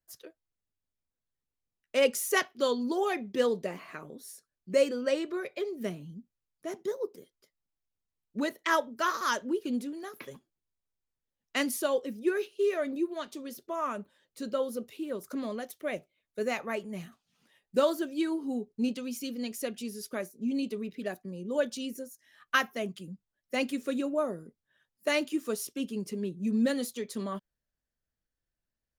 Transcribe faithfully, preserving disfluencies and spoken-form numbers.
Except the Lord build the house, they labor in vain that build it. Without God, we can do nothing. And so if you're here and you want to respond to those appeals, come on, let's pray for that right now. Those of you who need to receive and accept Jesus Christ, you need to repeat after me. Lord Jesus, I thank you. Thank you for your word. Thank you for speaking to me. You ministered to my